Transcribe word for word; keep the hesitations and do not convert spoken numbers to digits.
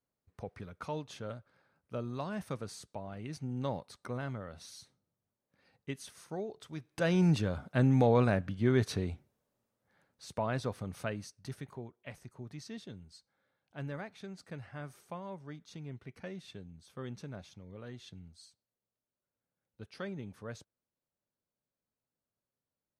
popular culture, the life of a spy is not glamorous. It's fraught with danger and moral ambiguity. Spies often face difficult ethical decisions, and their actions can have far-reaching implications for international relations. The training for espionage